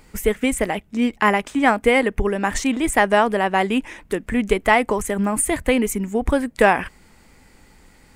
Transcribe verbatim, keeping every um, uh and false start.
au service à la, cli- à la clientèle pour le marché Les Saveurs de la Vallée. De plus de détails concernant certains de ces nouveaux producteurs.